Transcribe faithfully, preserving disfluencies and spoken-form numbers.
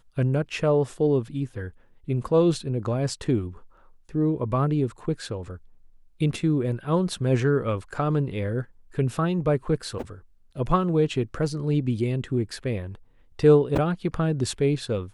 a nutshell full of ether, enclosed in a glass tube, through a body of quicksilver, into an ounce measure of common air, confined by quicksilver, upon which it presently began to expand, till it occupied the space of